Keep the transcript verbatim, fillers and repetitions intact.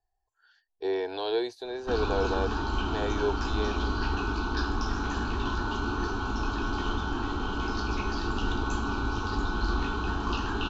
Eh, no lo he visto necesario, la verdad, me ha ido bien.